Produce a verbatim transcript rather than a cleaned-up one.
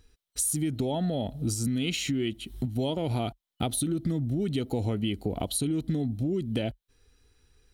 свідомо знищують ворога абсолютно будь-якого віку, абсолютно будь-де.